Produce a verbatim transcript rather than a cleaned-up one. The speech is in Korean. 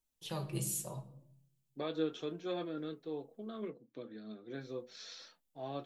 기억이 있어. 맞아. 전주 하면은 또 콩나물 국밥이야. 그래서 아,